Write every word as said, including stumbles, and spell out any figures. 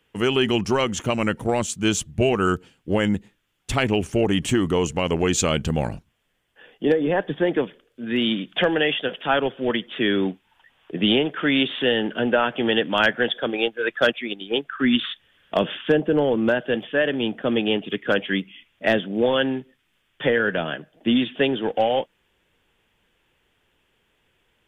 of illegal drugs coming across this border when Title forty-two goes by the wayside tomorrow? You know, you have to think of the termination of Title forty-two, the increase in undocumented migrants coming into the country, and the increase of fentanyl and methamphetamine coming into the country as one paradigm. These things were all